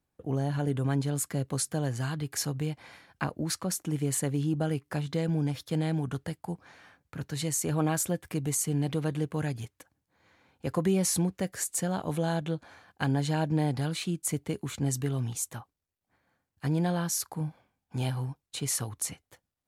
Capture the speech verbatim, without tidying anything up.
Uléhali do manželské postele zády k sobě a úzkostlivě se vyhýbali každému nechtěnému doteku, protože s jeho následky by si nedovedli poradit. Jakoby je smutek zcela ovládl a na žádné další city už nezbylo místo. Ani na lásku, něhu či soucit.